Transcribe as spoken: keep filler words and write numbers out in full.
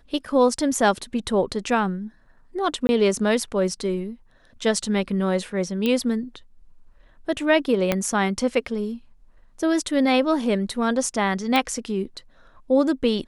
He caused himself to be taught to drum, not merely as most boys do, just to make a noise for his amusement, but regularly and scientifically, so as to enable him to understand and execute all the beats